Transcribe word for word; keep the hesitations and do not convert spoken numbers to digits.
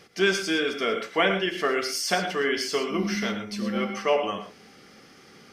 This is the twenty-first century solution to the problem.